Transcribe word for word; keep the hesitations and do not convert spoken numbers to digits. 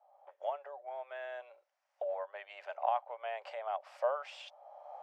Wonder Woman or maybe even Aquaman came out first.